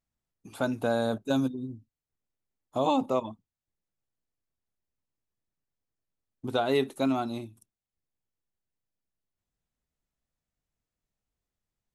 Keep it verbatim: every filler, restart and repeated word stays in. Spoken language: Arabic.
فانت بتعمل ايه؟ اه طبعا. بتاع ايه؟ بتتكلم عن ايه؟